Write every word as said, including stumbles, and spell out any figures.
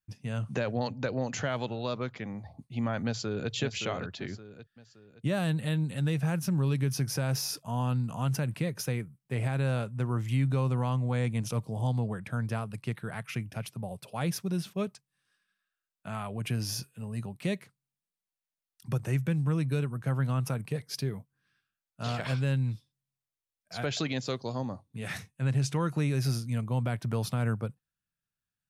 Yeah, that won't that won't travel to Lubbock, and he might miss a, a chip miss shot a, or two. Miss a, miss a, yeah, and and and they've had some really good success on onside kicks. They they had a the review go the wrong way against Oklahoma, where it turns out the kicker actually touched the ball twice with his foot, uh, which is an illegal kick. But they've been really good at recovering onside kicks too, uh, yeah. and then especially uh, against Oklahoma. Yeah, and then historically, this is you know going back to Bill Snyder, but.